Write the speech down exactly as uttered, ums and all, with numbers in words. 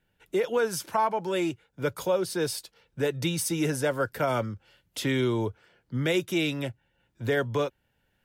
It was probably the closest that D C has ever come to making their book